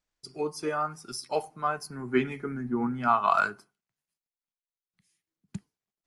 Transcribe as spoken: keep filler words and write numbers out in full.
des Ozeans ist oftmals nur wenige Millionen Jahre alt.